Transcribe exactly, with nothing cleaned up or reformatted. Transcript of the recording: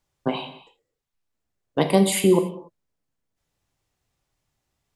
واحد. ما كانش في و